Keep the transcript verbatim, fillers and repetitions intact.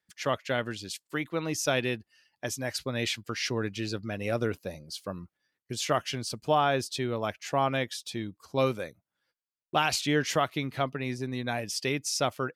truck drivers is frequently cited as an explanation for shortages of many other things, from construction supplies to electronics to clothing. Last year, trucking companies in the United States suffered